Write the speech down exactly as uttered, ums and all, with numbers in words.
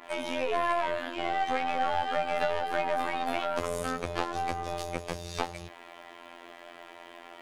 D J, bring it on, bring it on, bring a remix.